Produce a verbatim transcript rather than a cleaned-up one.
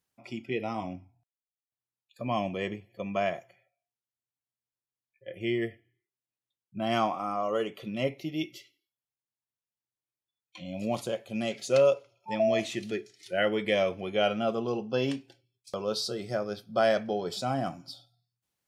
Keep it on. Come on, baby. Come back. Right here. Now I already connected it. And once that connects up, then we should be, there we go. We got another little beep. So let's see how this bad boy sounds.